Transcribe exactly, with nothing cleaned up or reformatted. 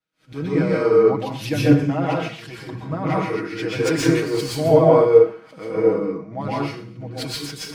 donner, euh, moi qui viens de l'image, qui crée beaucoup d'image, j'essaie souvent, euh, euh, moi je, mon